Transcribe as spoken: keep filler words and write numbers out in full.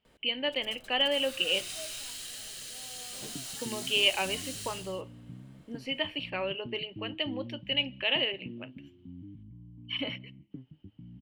tiende a tener cara de lo que es. Como que a veces cuando... No sé si te has fijado, los delincuentes muchos tienen cara de delincuentes.